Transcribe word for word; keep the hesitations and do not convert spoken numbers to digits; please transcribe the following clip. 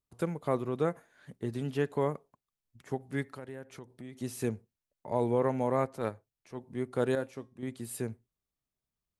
Baktım mı kadroda Edin Dzeko çok büyük kariyer, çok büyük isim. Alvaro Morata çok büyük kariyer, çok büyük isim.